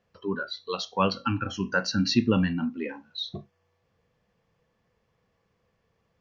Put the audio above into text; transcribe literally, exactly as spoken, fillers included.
obertures, les quals han resultat sensiblement ampliades.